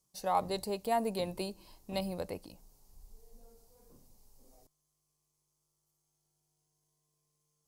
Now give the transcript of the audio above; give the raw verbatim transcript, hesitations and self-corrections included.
शराब के ठेकियां की गिणती नहीं वधेगी।